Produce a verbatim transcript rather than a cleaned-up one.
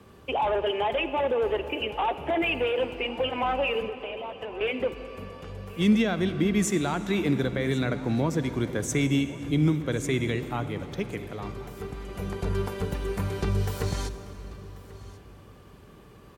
அவர்கள் நடைபோடுவதற்கு அத்தனை பேரும் பின்புலமாக இருந்து செயலாற்ற வேண்டும். இந்தியாவில் பிபிசி லாட்டரி என்கிற பெயரில் நடக்கும் மோசடி குறித்த செய்தி, இன்னும் பிற செய்திகள் ஆகியவற்றை கேட்கலாம்.